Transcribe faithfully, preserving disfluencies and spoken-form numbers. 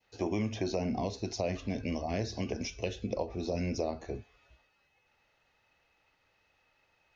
Er ist berühmt für seinen ausgezeichneten Reis und entsprechend auch für seinen Sake.